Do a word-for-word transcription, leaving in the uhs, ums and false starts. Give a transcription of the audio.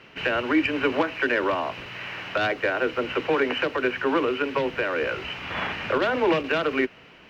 and regions of western Iran. Baghdad has been supporting separatist guerrillas in both areas. Iran will undoubtedly